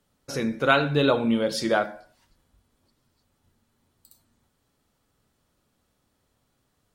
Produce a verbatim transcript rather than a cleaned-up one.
Central de la universidad.